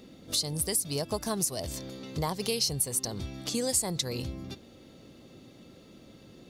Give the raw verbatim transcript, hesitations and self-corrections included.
Options this vehicle comes with: navigation system, keyless entry,